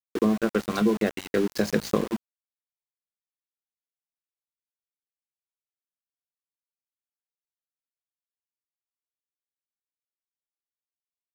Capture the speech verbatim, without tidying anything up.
con otra persona, algo que a ti te gusta hacer solo.